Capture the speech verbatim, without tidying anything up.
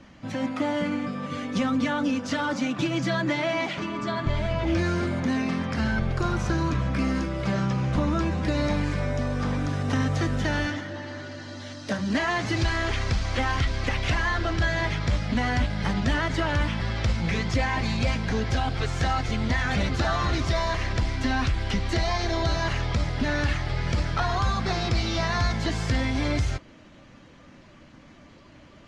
영영이 젖이기 전에 눈을 감고서 그려볼게. 따뜻해 떠나지 마라. 딱 한 번만 날 안아줘. 그 자리에 굳어부서진 나를 돌리자. 다 그대로 와 나. Oh baby I just say yes.